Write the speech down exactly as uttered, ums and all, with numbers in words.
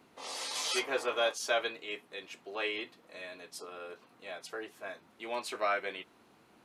because of that seven eighths inch blade, and it's a, yeah, it's very thin. You won't survive any